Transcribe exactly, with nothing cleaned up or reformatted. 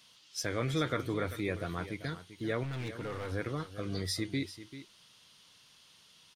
Segons la cartografia temàtica, hi ha una microreserva al municipi.